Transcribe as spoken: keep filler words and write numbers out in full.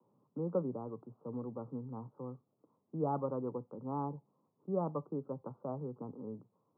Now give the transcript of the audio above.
Még a virágok is szomorúbbak, mint máshol. Hiába ragyogott a nyár, hiába kék lett a felhőtlen ég.